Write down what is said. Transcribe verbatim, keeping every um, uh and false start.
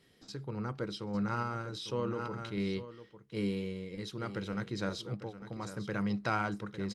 con una persona solo porque eh, es una persona quizás un poco más temperamental, porque